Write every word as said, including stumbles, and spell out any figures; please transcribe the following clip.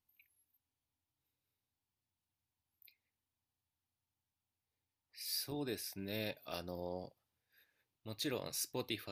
そうですね。あの、もちろん Spotify